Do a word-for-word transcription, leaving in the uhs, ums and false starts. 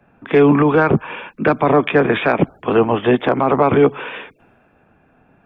que é un lugar da parroquia de Sar, podemos de chamar barrio,